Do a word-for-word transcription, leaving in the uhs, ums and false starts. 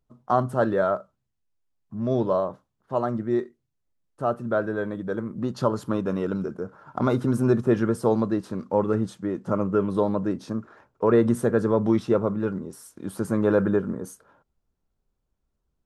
Antalya, Muğla falan gibi tatil beldelerine gidelim, bir çalışmayı deneyelim dedi. Ama ikimizin de bir tecrübesi olmadığı için, orada hiçbir tanıdığımız olmadığı için oraya gitsek acaba bu işi yapabilir miyiz? Üstesinden gelebilir miyiz?